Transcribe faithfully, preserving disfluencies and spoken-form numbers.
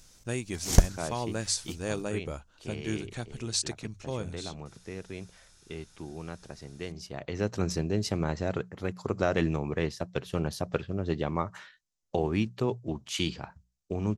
They give the men far less for their labor than do the capitalistic employers. Eh, tuvo una trascendencia. Esa trascendencia me hace recordar el nombre de esta persona. Esta persona se llama Obito Uchiha, un